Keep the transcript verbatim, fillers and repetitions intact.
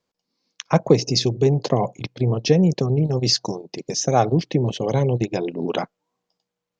A questi subentrò il primogenito Nino Visconti che sarà l'ultimo sovrano di Gallura.